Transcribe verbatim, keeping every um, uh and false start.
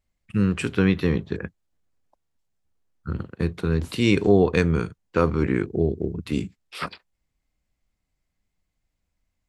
うん、ちょっと見てみて。うん、えっとね、トムワー。